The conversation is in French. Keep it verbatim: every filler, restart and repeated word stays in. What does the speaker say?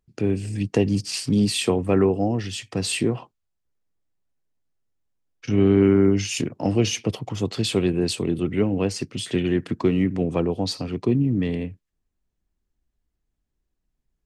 peu Vitality sur Valorant, je suis pas sûr. Je, je- en vrai, je suis pas trop concentré sur les, sur les autres jeux. En vrai, c'est plus les jeux les plus connus. Bon, Valorant, c'est un jeu connu, mais